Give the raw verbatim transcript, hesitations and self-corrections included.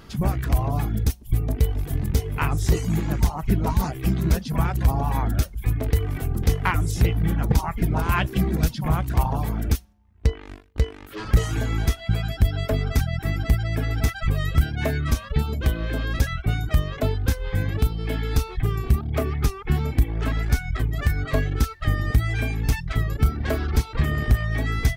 my car. I'm sitting in the parking lot eating lunch in my car. I'm sitting in the parking lot eating lunch in my car.